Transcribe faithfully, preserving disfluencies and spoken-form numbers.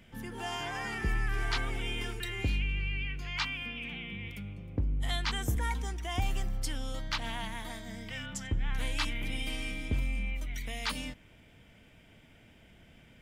And there's nothing they can do about it, baby, baby.